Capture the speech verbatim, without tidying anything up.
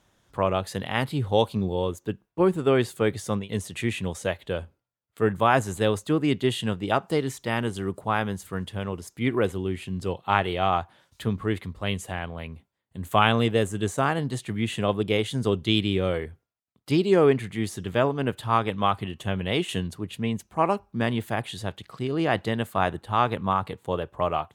products and anti-hawking laws, but both of those focused on the institutional sector. For advisors, there was still the addition of the updated standards and requirements for internal dispute resolutions, or I D R, to improve complaints handling. And finally, there's the design and distribution obligations, or D D O. D D O introduced the development of target market determinations, which means product manufacturers have to clearly identify the target market for their product.